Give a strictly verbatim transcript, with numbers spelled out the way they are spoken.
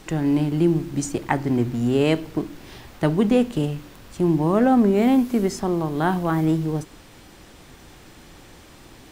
toll ne limu bi ci àdduna bi yépp te bu dekkee ci mbooloom yonent bi sallallahu alayhi wa